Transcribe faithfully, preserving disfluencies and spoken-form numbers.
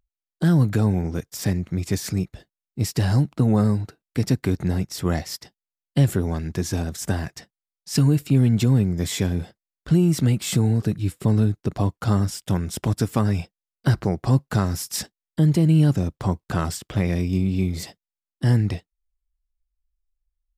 Our goal at Send Me to Sleep is to help the world get a good night's rest. Everyone deserves that. So if you're enjoying the show, please make sure that you've followed the podcast on Spotify, Apple Podcasts, and any other podcast player you use. And